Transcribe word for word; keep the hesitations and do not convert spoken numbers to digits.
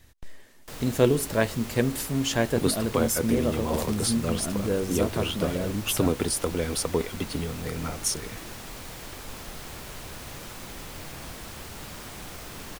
In verlustreichen Kämpfen scheiterten allerdings mehrere Offensiven an der Zapadnaya Lyza.